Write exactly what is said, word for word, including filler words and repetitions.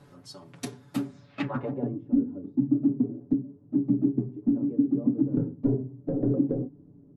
that song. Like a game show host. If you don't get a job as a